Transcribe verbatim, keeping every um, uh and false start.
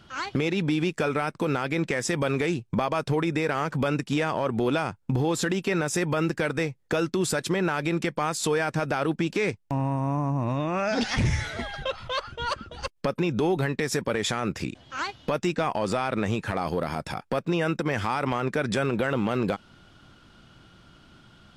मेरी बीवी कल रात को नागिन कैसे बन गई? बाबा थोड़ी देर आंख बंद किया और बोला, भोसड़ी के नसें बंद कर दे, कल तू सच में नागिन के पास सोया था दारू पी के। पत्नी दो घंटे से परेशान थी, पति का औजार नहीं खड़ा हो रहा था। पत्नी अंत में हार मानकर जन गण मन गा